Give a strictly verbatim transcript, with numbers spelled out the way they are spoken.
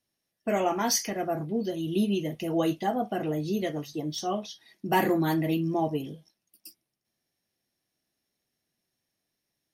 Però la màscara barbuda i lívida que guaitava per la gira dels llençols va romandre immòbil.